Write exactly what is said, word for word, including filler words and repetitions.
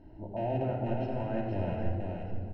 For all that much time left.